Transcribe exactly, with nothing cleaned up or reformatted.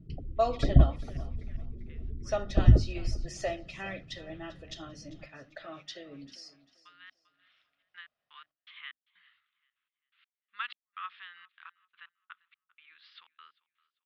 Boltinoff sometimes used the same character in advertising ca cartoons. Much often uh, the use